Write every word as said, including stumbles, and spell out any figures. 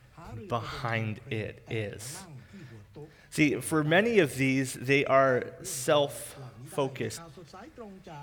behind it is. See, for many of these, they are self-focused.